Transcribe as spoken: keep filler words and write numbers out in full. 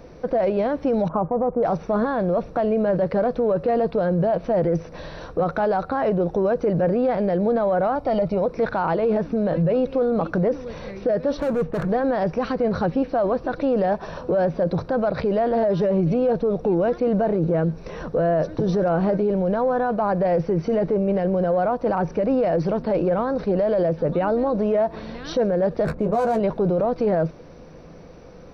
أيام في محافظة أصفهان وفقا لما ذكرته وكالة أنباء فارس. وقال قائد القوات البرية أن المناورات التي أطلق عليها اسم بيت المقدس ستشهد استخدام أسلحة خفيفة وثقيلة وستختبر خلالها جاهزية القوات البرية. وتجرى هذه المناورة بعد سلسلة من المناورات العسكرية أجرتها إيران خلال الأسابيع الماضية شملت اختبارا لقدراتها